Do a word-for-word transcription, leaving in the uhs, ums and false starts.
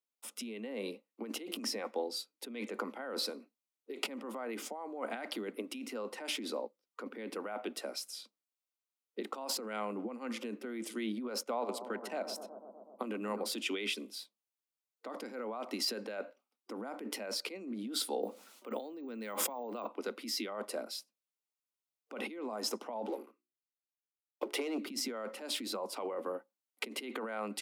of D N A when taking samples to make the comparison. It can provide a far more accurate and detailed test result compared to rapid tests. It costs around one hundred thirty-three U S dollars per test under normal situations. Doctor Herawati said that the rapid tests can be useful, but only when they are followed up with a P C R test. But here lies the problem. Obtaining P C R test results, however, can take around